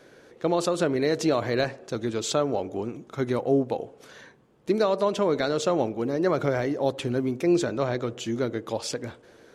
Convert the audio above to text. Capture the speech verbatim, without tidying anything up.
咁我手上面呢一支樂器咧就叫做雙簧管，佢叫 oboe。點解我當初會揀咗雙簧管咧？因為佢喺樂團裏面經常都係一個主角嘅角色啊。